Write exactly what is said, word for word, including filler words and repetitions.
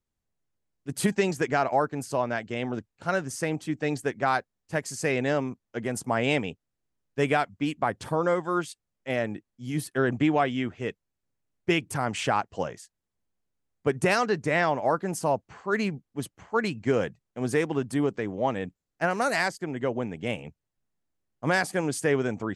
the two things that got Arkansas in that game were the, kind of the same two things that got Texas A and M against Miami. They got beat by turnovers and use or in B Y U hit big time shot plays. But down to down, Arkansas pretty was pretty good and was able to do what they wanted. And I'm not asking them to go win the game. I'm asking them to stay within three